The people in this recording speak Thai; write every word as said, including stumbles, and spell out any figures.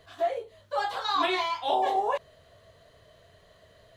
เฮ้ยตัวถลอกแหละโอ้ย